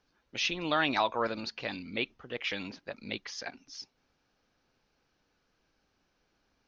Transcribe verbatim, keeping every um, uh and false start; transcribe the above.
Machine learning algorithms can make predictions that make sense.